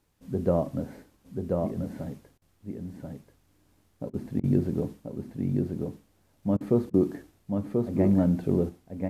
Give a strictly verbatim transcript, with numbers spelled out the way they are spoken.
the darkness, the darkness, the insight, the insight. That was three years ago. That was three years ago. My first book, my first a gangland thriller, a gang